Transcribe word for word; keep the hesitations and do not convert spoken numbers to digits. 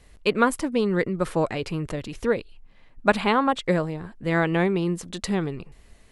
It must have been written before eighteen thirty-three, but how much earlier there are no means of determining.